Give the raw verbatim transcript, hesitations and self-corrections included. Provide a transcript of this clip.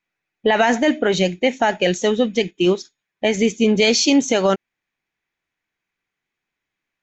L'abast del projecte fa que els seus objectius es distingeixin segons